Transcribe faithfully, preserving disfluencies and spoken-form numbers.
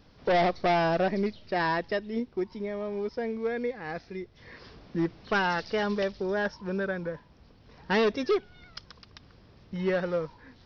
Wah parah nih, cacat nih kucing sama musang gua nih asli. Dipakai sampai puas beneran dah. Ayo cicip. Iya loh.